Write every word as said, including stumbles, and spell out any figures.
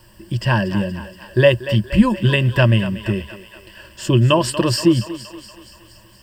Italian, letti più lentamente sul nostro sito